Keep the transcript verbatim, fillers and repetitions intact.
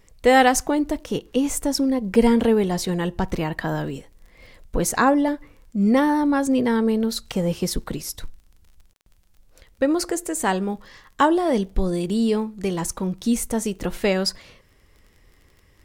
te darás cuenta que esta es una gran revelación al patriarca David, pues habla nada más ni nada menos que de Jesucristo. Vemos que este salmo habla del poderío, de las conquistas y trofeos